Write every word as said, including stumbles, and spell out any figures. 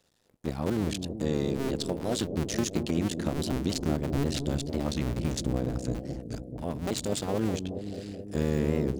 bliver aflyst. Øh, jeg tror også, at den tyske Gamescom, som vist nok er den næststørste, det er også en af de helt store i hvert fald, og vist også aflyst. Øh,